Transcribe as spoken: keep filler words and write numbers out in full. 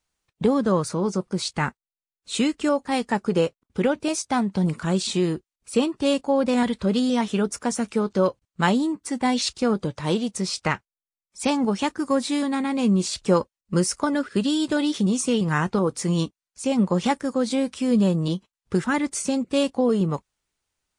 領土を相続した。宗教改革でプロテスタントに改宗、先帝公である鳥居や広司教とマインツ大司教と対立した。せんごひゃくごじゅうななねんに死去、息子のフリードリヒにせいが後を継ぎ、せんごひゃくごじゅうきゅうねんにプファルツ先帝公位も